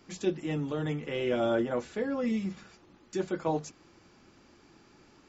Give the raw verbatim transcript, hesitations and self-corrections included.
interested in learning a uh, you know fairly difficult